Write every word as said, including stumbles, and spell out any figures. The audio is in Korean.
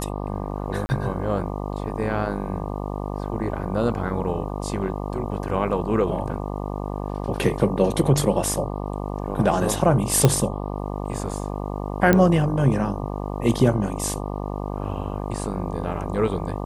그러면 최대한 소리를 안 나는 방향으로 집을 뚫고 들어가려고 노려봐. 일단 오케이, 그럼 너 뚫고 들어갔어. 근데 안에 들어갔어? 사람이 있었어. 있었어. 할머니 한 명이랑 애기 한 명 있어. 아, 있었는데 날 안 열어줬네.